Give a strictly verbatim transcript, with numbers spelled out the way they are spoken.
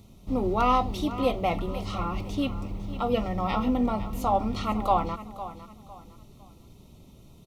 หนูว่าพี่เปลี่ยนแบบดีไหมคะที่เอาอย่างน้อยๆเอาให้มันมาซ้อมทันก่อนนะ